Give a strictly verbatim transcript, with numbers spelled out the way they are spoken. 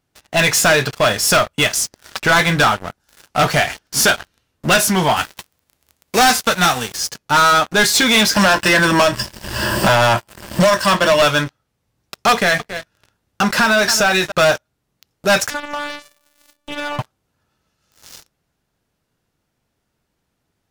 and excited to play. So, yes, Dragon Dogma. Okay, so, let's move on. Last but not least, uh, there's two games coming out at the end of the month. Uh, Mortal Kombat eleven. Okay. okay. I'm kind of excited, but that's kind of like, you know.